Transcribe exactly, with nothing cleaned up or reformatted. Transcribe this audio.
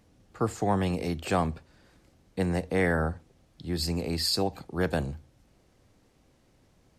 performing a jump in the air using a silk ribbon.